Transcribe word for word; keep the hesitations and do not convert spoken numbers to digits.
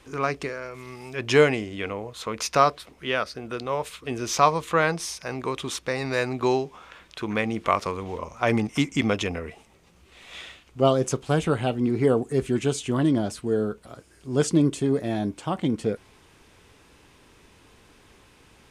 like um, a journey, you know. So it starts, yes, in the north, in the south of France, and go to Spain, then go to many parts of the world. I mean, I- imaginary. Well, it's a pleasure having you here. If you're just joining us, we're uh, listening to and talking to